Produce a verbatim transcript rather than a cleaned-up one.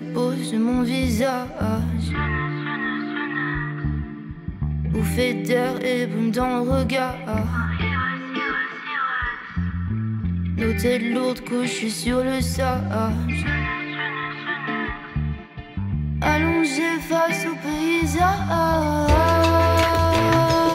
Pose mon visage, bouffée d'air et boum dans le regard. Nos têtes lourdes couchées sur le sage, allongées face au paysage.